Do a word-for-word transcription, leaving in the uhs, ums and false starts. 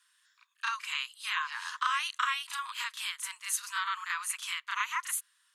Okay, yeah. I, I don't have kids, and this was not on when I was a kid, but I have to...